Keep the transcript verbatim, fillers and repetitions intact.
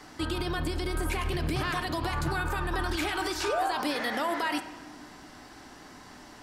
Getting my dividends and stacking a bit. Gotta go back to where I'm from to mentally handle this shit. Cause I've been to nobody.